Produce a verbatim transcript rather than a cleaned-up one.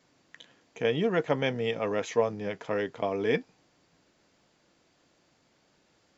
can you recommend me a restaurant near Karikal Lane